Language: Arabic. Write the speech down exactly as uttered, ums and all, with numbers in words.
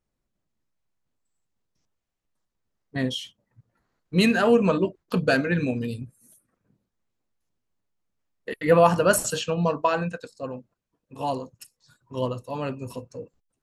ماشي. مين أول من لقب بأمير المؤمنين؟ إجابة واحدة بس عشان هم أربعة اللي أنت تختارهم. غلط. غلط، عمر بن الخطاب.